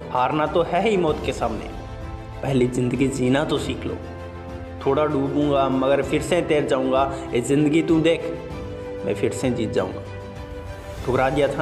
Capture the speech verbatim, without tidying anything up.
हारना तो है ही मौत के सामने, पहली ज़िंदगी जीना तो सीख लो। थोड़ा डूबूंगा मगर फिर से तैर जाऊंगा, ये ज़िंदगी तू देख मैं फिर से जीत जाऊंगा। ठुकरा दिया था